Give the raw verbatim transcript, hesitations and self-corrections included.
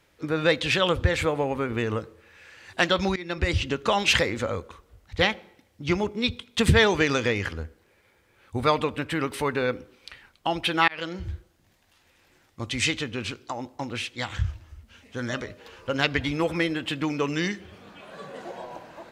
We weten zelf best wel wat we willen. En dat moet je een beetje de kans geven ook. Hè? Je moet niet te veel willen regelen. Hoewel dat natuurlijk voor de ambtenaren... Want die zitten dus anders... Ja, dan hebben, dan hebben die nog minder te doen dan nu.